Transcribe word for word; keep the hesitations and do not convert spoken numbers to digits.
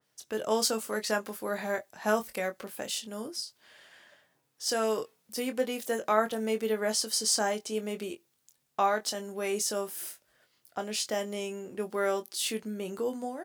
but also, for example, for her healthcare professionals. So do you believe that art and maybe the rest of society, maybe art and ways of understanding the world should mingle more?